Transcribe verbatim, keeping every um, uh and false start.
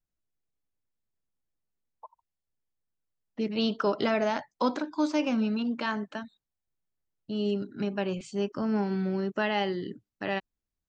Qué rico. La verdad, otra cosa que a mí me encanta y me parece como muy para el, para la